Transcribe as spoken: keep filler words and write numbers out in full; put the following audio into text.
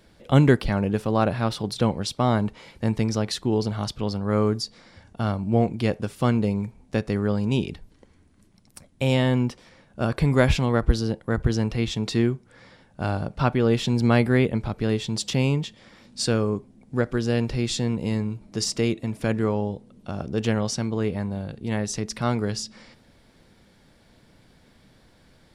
undercounted. If a lot of households don't respond, then things like schools and hospitals and roads um, won't get the funding that they really need. And uh, congressional represent- representation too. Uh, populations migrate and populations change. So representation in the state and federal, uh, the General Assembly and the United States Congress